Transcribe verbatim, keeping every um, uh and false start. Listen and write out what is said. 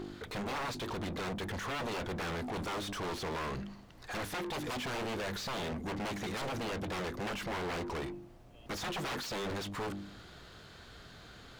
can realistically be done to control the epidemic with those tools alone. An effective H I V vaccine would make the end of the epidemic much more likely. But such a vaccine has proved